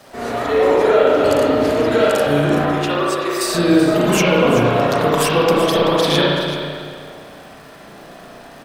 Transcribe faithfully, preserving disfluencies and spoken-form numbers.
dokuz Şubat'ta dokuz Şubat'ta kutlamak isteyeceğim.